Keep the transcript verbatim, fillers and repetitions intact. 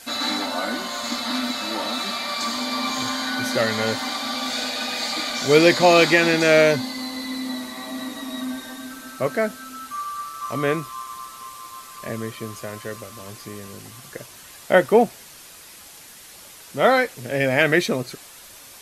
One. One. He's starting to... What do they call it again in uh... Okay. I'm in. Animation soundtrack by Bonsi and then... Okay. Alright, cool. Alright. Hey, the animation looks